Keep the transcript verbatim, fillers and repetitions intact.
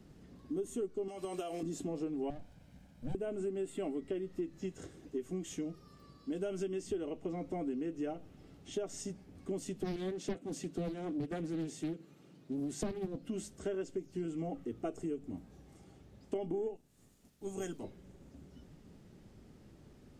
Monsieur le commandant d'arrondissement Genevois, mesdames et messieurs, en vos qualités, titres et fonctions, mesdames et messieurs les représentants des médias, chers concitoyennes, chers concitoyens, mesdames et messieurs, nous vous saluons tous très respectueusement et patriotement. Tambour, ouvrez le banc.